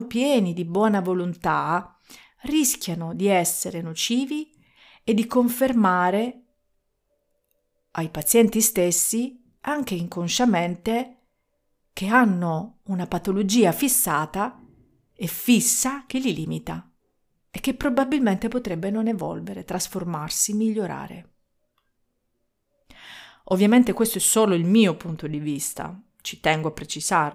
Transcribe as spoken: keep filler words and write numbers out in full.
pieni di buona volontà, rischiano di essere nocivi e di confermare ai pazienti stessi, anche inconsciamente, che hanno una patologia fissata e fissa che li limita e che probabilmente potrebbe non evolvere, trasformarsi, migliorare. Ovviamente questo è solo il mio punto di vista, ci tengo a precisarlo.